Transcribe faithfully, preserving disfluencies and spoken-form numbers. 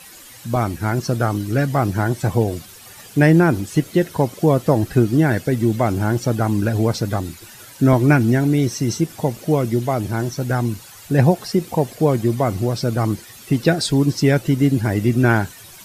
บ้านหางสะดำและบ้านหางสะโหงในนั้นสิบเจ็ดครอบครัวต้องถูกย้ายไปอยู่บ้านหางสะดำและหัวสะดำนอกนั้นยังมีสี่สิบครอบครัวอยู่บ้านหางสะดำและหกสิบครอบครัวอยู่บ้านหัวสะดำที่จะสูญเสียที่ดินไหดินนา